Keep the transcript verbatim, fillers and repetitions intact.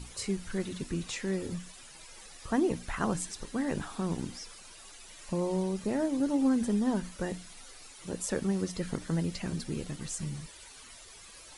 Too pretty to be true. Plenty of palaces, but where are the homes? Oh, there are little ones enough, but well, it certainly was different from any towns we had ever seen.